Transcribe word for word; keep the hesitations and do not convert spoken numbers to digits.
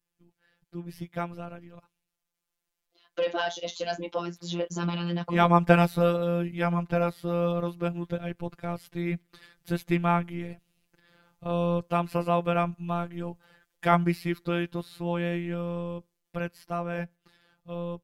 Tu by si kam zaradila? Prepáč, ešte raz mi povedz, že zamerané na koho? Ja mám teraz, ja mám teraz rozbehnuté aj podcasty Cesty mágie. Tam sa zaoberám mágiou. Kam by si v tejto svojej predstave